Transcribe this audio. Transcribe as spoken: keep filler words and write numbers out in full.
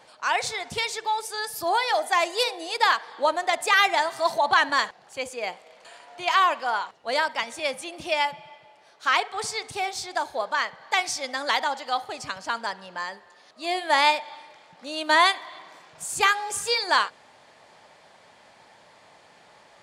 而是天狮公司所有在印尼的我们的家人和伙伴们。谢谢。第二个，我要感谢今天还不是天狮的伙伴，但是能来到这个会场上的你们，因为你们相信了